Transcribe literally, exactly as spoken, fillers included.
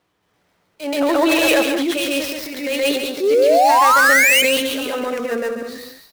In only a few cases do they institute that demonstration among the members.